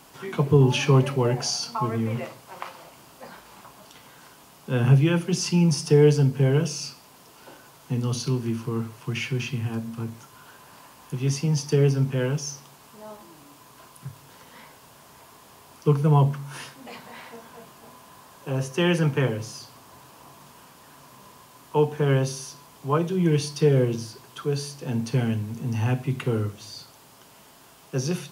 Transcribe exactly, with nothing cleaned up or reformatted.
a couple short works with you. Uh, have you ever seen Stairs in Paris? I know Sylvie for, for sure she had, but have you seen Stairs in Paris? No. Look them up. uh, Stairs in Paris. Oh Paris, why do your stairs twist and turn in happy curves, as if